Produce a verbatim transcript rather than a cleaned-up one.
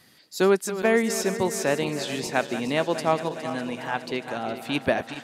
So it's a very simple settings. You just have the enable toggle and then the haptic uh, feedback.